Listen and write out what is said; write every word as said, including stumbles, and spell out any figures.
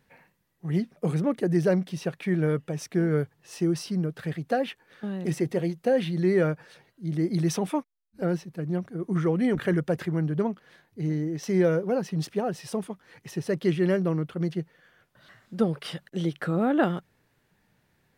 Oui, heureusement qu'il y a des âmes qui circulent parce que c'est aussi notre héritage. Ouais. Et cet héritage, il est, euh, il est, il est sans fin. Hein, c'est-à-dire qu'aujourd'hui, on crée le patrimoine de demain. Et c'est, euh, voilà, c'est une spirale, c'est sans fin. Et c'est ça qui est génial dans notre métier. Donc, l'école,